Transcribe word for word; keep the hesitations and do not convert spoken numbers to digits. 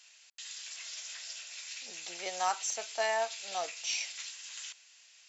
двенадцатая ночь